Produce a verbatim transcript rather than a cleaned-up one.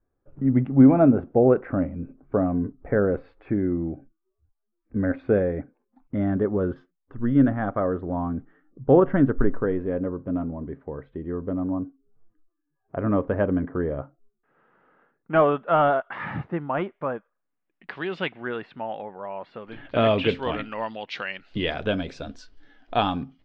we, we went on this bullet train from Paris to Marseille, and it was three and a half hours long. Bullet trains are pretty crazy. I'd never been on one before. Steve, you ever been on one? I don't know if they had them in Korea. No, uh, they might, but Korea's like really small overall, so they, they oh, just rode point. a normal train. Yeah, that makes sense. Um,